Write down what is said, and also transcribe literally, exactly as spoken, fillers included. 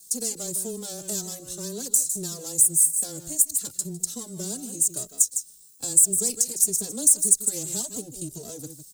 Today by former airline pilot, now licensed therapist, Captain Tom Byrne. He's got uh, some great tips. He spent most of his career helping people over